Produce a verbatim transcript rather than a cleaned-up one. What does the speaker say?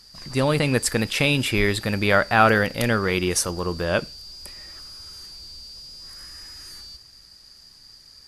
The only thing that's going to change here is going to be our outer and inner radius a little bit.